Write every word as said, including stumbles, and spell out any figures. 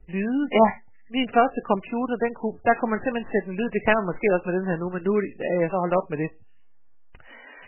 lyde. Ja. Min første computer, den kunne, der kunne man simpelthen sætte en lyd. Det kan man måske også med den her nu, men nu er jeg så holdt op med det.